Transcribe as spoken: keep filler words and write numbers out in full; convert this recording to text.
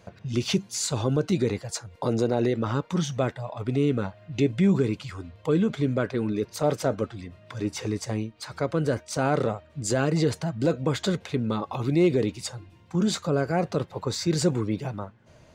लिखित सहमति गरेका छन्। अञ्जनाले महापुरुषबाट अभिनयमा डेब्यू गरेकी हुन्। पहिलो फिल्मबाटै उनले चर्चा बटुलिन्। परीक्षाले चाहिँ छक्कापञ्जा चार र जारी जस्ता ब्लकबस्टर फिल्ममा अभिनय गरेकी छन्। पुरुष कलाकार तर्फको शीर्ष भूमिकामा